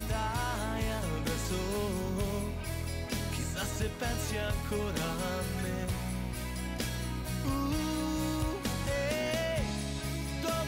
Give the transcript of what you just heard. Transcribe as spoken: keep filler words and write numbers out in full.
Tagliando su, chissà se pensi ancora a me. uh, hey,